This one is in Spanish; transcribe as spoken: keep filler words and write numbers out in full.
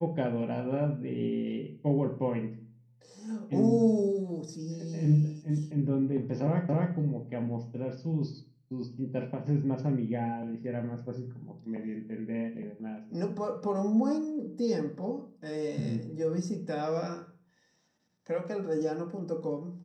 época dorada de PowerPoint. En ¡Uh! en Sí. en en donde empezaba empezaba como que a mostrar sus sus interfaces más amigables y era más fácil como que medio entender y demás, ¿no? No, por, por un buen tiempo Ujú. eh, yo visitaba, creo que el rellano punto com.